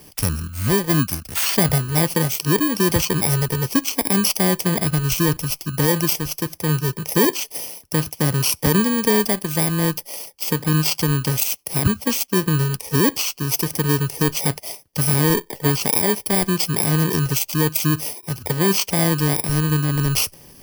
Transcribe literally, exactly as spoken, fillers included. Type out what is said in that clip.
kennen. Worum geht es? Beim Laufe des Lebens geht es um eine Benefizveranstaltung, organisiert durch die belgische Stiftung Jugendhilfe. Dort werden Spendengelder gesammelt zugunsten des Kampfes gegen den Krebs. Die Stiftung Jugendhilfe hat drei große Aufgaben. Zum einen investiert sie einen Großteil der eingenommenen Spenden